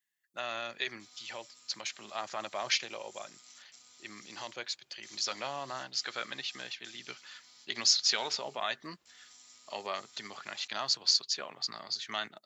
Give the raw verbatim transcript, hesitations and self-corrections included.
äh, eben, die halt zum Beispiel auf einer Baustelle arbeiten, im, in Handwerksbetrieben, die sagen, ah, nein, das gefällt mir nicht mehr, ich will lieber irgendwas Soziales arbeiten, aber die machen eigentlich genauso was Soziales. Ne? Also ich meine,